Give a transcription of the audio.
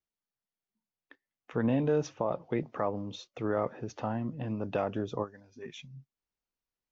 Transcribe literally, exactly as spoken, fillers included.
Fernandez fought weight problems throughout his time in the Dodgers organization.